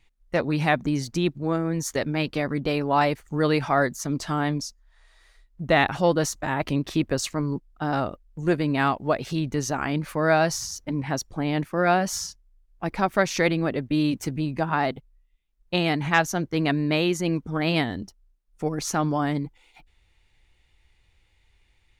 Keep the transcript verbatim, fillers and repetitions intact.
that we have these deep wounds that make everyday life really hard sometimes, that hold us back and keep us from uh, living out what he designed for us and has planned for us. Like, how frustrating would it be to be God and have something amazing planned for someone,